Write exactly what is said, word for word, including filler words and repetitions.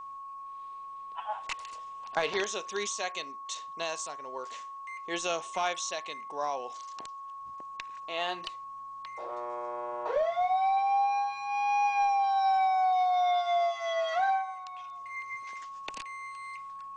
Alright, here's a three second... Nah, that's not gonna work. Here's a five second growl. And...